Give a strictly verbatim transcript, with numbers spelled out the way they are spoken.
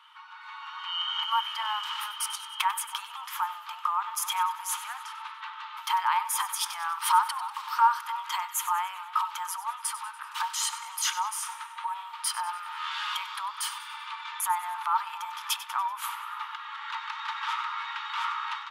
Immer wieder wird die ganze Gegend von den Gordons terrorisiert. In Teil eins hat sich der Vater umgebracht, in Teil zwei kommt der Sohn zurück ans, ins Schloss und ähm, deckt dort seine wahre Identität auf.